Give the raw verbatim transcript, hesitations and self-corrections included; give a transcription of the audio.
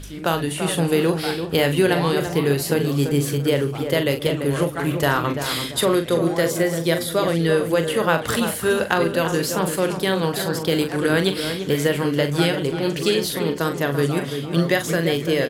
par-dessus son vélo et a violemment heurté le sol. Il est décédé à l'hôpital quelques jours plus tard. Sur l'autoroute A seize, hier soir, une voiture a pris feu à hauteur de Saint-Folquin dans le sens Calais-Boulogne. Les agents de l'A D I R, les pompiers sont intervenus. Une personne a été